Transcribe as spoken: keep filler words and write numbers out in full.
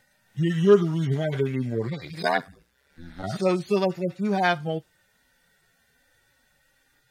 You're the reason why they need more money. Exactly. Mm-hmm. So, so like, like you have multiple.